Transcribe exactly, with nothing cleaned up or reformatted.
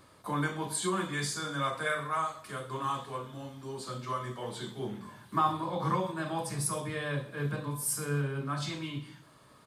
con l'emozione di essere nella terra che ha donato al mondo San Giovanni Paolo secondo. Mam ogromne emocje w sobie, będąc na ziemi,